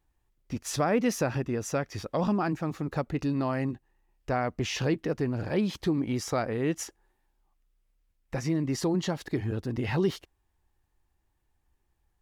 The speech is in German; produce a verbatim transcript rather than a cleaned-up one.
Die zweite Sache, die er sagt, ist auch am Anfang von Kapitel neun. Da beschreibt er den Reichtum Israels, dass ihnen die Sohnschaft gehört und die Herrlichkeit.